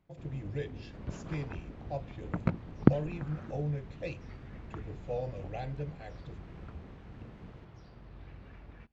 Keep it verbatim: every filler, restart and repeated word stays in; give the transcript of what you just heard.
to be rich, skinny, opulent, or even own a cape to perform a random act of